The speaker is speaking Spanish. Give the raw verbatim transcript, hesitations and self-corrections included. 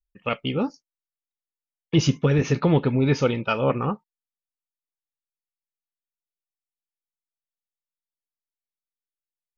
rápidos. Y sí puede ser como que muy desorientador, ¿no?